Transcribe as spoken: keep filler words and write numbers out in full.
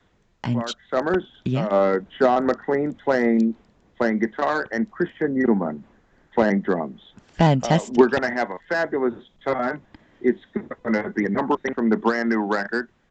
And Mark Summers, yeah. uh, John McLean playing playing guitar, and Christian Newman playing drums. Fantastic. Uh, we're going to have a fabulous time. It's going to be a number of things from the brand new record.